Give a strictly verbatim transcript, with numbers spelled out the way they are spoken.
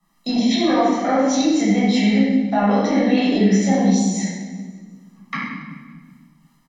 Il finance ainsi ses études par l'hôtellerie et le service.